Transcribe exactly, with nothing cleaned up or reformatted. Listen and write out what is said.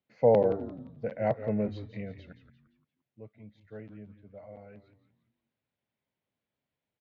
For the Alchemist answered, looking straight into the eyes